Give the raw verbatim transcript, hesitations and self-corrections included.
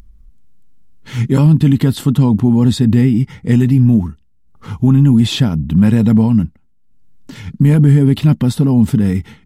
Jag har inte lyckats få tag på vare sig dig eller din mor. Hon är nog i Tchad med Rädda Barnen. Men jag behöver knappast tala om för dig